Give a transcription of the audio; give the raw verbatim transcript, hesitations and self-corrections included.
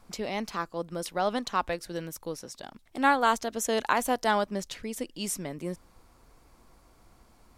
to and tackled the most relevant topics within the school system. In our last episode, I sat down with Miz Teresa Eastman, the